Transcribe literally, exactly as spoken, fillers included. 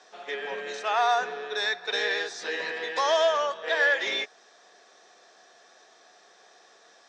que por mi sangre crece mi voz querida.